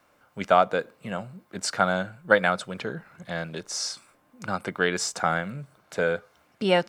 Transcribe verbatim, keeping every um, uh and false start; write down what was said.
we thought that, you know, it's kind of, right now it's winter, and it's not the greatest time to be out